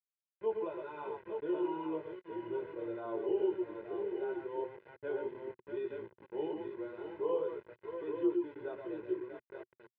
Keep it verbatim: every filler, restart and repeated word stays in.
No Planalto, Lula, Governo Federal, outro governador, reuniu mesmo com os governadores, pediu que eles apresentem